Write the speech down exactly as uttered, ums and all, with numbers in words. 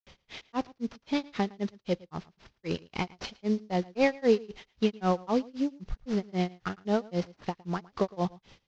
Captain Tim kind of tips off Free, and Tim says, Gary, you know, while you were president, I noticed that Michael